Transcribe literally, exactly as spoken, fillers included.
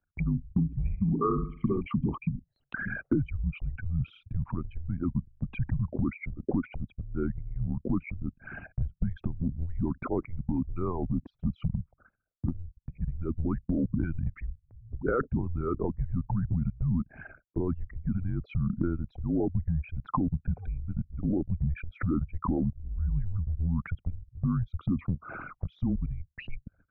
You know, when you ask about your lucky, as you're listening to this, dear friends, you may have a particular question, a question that's been nagging you, or a question that is based on what we are talking about now, that's, that's sort of uh, hitting that light bulb, and if you act on that, I'll give you a great way to do it. Uh, you can get an answer, and it's no obligation. It's called the fifteen minute no obligation strategy call. It really, really works. It's been very successful for so many people.